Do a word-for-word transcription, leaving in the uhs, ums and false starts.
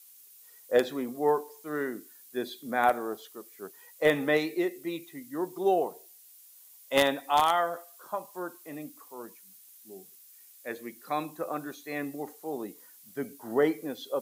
as we work through this matter of Scripture. And may it be to your glory and our comfort and encouragement, Lord, as we come to understand more fully the greatness of